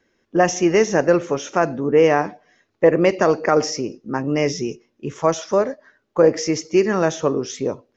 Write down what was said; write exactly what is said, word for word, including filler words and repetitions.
L'acidesa del fosfat d'urea permet al calci, magnesi i fòsfor coexistir en la solució.